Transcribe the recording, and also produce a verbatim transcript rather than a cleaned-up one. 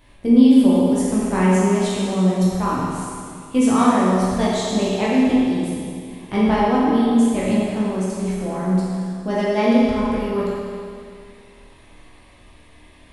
The needful was comprised in Mister Moreland's promise. His honor was pledged to make everything easy, and by what means their income was to be formed, whether landed property were